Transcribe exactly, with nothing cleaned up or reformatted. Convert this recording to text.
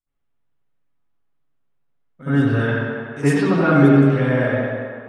Pois é. Esse lugar mesmo que é